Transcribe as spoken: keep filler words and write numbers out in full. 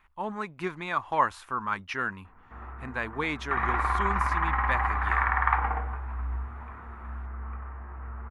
Only give me a horse for my journey, and I wager you'll soon see me back again.